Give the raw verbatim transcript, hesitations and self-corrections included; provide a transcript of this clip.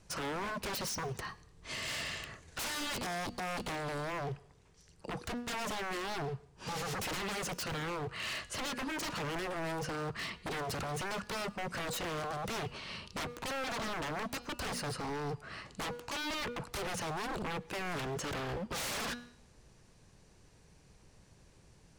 함께 하셨습니다. 팔이이일님 옥탑방에 살면 드라마에서처럼 새벽에 혼자 방문을 보면서 이런저런 생각도 하고 그럴 줄 알았는데 옆 건물이랑 너무 딱 붙어 있어서 옆 건물 옥탑에 사는 올빼미 남자랑